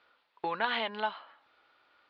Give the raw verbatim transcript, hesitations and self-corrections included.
Underhandler.